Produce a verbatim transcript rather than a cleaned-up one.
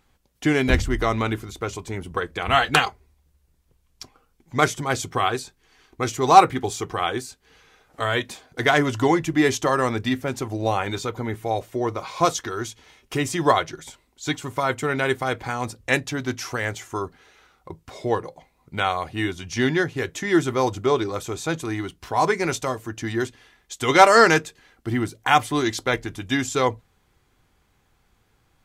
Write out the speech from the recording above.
Tune in next week on Monday for the special teams breakdown. All right, now, much to my surprise, much to a lot of people's surprise, all right, a guy who is going to be a starter on the defensive line this upcoming fall for the Huskers, Casey Rogers, six foot five, two hundred ninety-five pounds, entered the transfer portal. Now, he was a junior. He had two years of eligibility left, so essentially he was probably going to start for two years. Still got to earn it, but he was absolutely expected to do so.